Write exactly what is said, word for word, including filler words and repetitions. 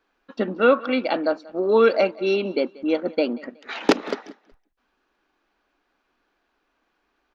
denn wirklich an das Wohlergehen der Tiere denken.